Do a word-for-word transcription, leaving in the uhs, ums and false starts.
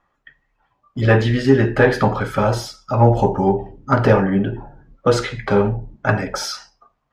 Il a divisé les textes en préfaces, avant-propos, interludes, post-scriptum, annexes.